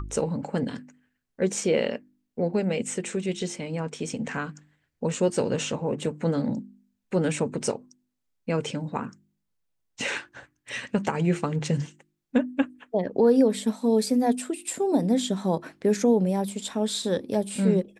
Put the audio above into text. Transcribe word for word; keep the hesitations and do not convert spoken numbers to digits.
走很困难，而且我会每次出去之前要提醒他，我说走的时候就不能不能说不走，要听话，要打预防针。对，我有时候现在出出门的时候，比如说我们要去超市，要去嗯